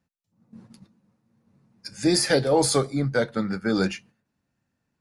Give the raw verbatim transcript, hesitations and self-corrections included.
This had also impact on the village.